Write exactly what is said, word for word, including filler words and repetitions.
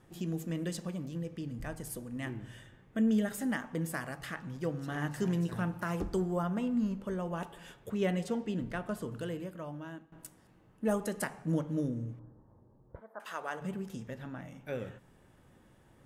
ทีมูฟเมนต์โดยเฉพาะอย่างยิ่งในปีหนึ่งเก้าเจ็ดศูนย์เนี่ยมันมีลักษณะเป็นสารัฐนิยมมากคือมันมีความตายตัวไม่มีพลวัตเคลียร์ในช่วงปีหนึ่งเก้าเก้าศูนย์ก็เลยเรียกร้องว่าเราจะจัดหมวดหมู่เพศสภาวะและเพศวิถีไปทำไมเออ